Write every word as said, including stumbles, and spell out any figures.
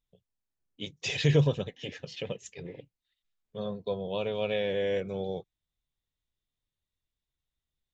言ってるような気がしますけど、なんかもう我々の